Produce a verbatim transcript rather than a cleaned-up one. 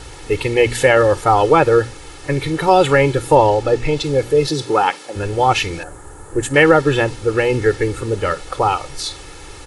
They can make fair or foul weather, and can cause rain to fall by painting their faces black and then washing them, which may represent the rain dripping from the dark clouds.